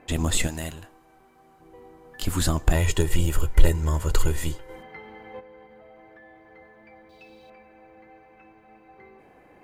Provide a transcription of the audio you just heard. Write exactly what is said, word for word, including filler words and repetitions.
émotionnels qui vous empêchent de vivre pleinement votre vie.